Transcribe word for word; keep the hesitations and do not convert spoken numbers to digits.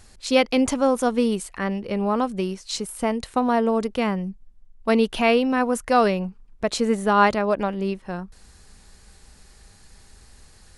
She had intervals of ease, and in one of these she sent for my lord again. When he came, I was going, but she desired I would not leave her.